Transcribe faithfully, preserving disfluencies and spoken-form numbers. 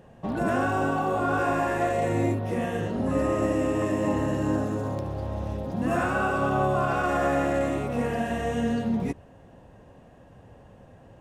Now I can live. Now